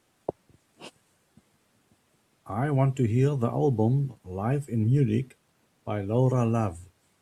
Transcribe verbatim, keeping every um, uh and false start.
I want to hear the album Live in Munich by Laura Love.